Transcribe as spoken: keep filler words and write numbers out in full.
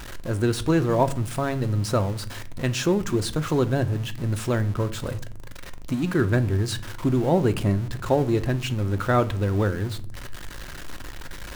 as the displays are often fine in themselves and show to a special advantage in the flaring torchlight. The eager vendors, who do all they can to call the attention of the crowd to their wares,